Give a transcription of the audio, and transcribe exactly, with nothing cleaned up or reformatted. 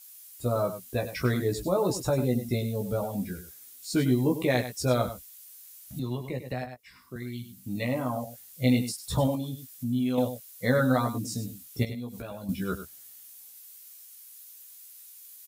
uh, that trade, as well as tight end Daniel Bellinger. So you look at uh, you look at that trade now, and it's Tony, Neal, Aaron Robinson, Daniel Bellinger.